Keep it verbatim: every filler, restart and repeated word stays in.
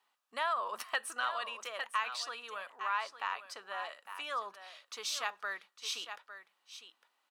No, that's not no, what he did. Actually, he, he went right Actually, back, went to, the right back to the field to, to shepherd sheep. shepherd sheep.